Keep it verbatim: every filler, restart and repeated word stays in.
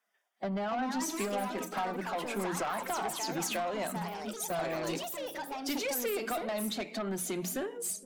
And now and I just feel like it's part of the cultural zeitgeist of Australia. So, did you see it got name checked on The Simpsons?